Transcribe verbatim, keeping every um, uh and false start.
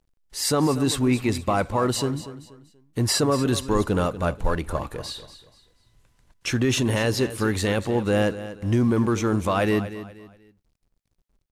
Some of this week is bipartisan, and some of it is broken up by party caucus. Tradition has it, for example, that new members are invited